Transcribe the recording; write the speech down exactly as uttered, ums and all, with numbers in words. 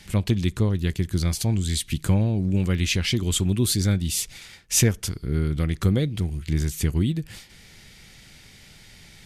planté le décor il y a quelques instants, nous expliquant où on va aller chercher grosso modo ces indices. Certes, euh, dans les comètes, donc les astéroïdes,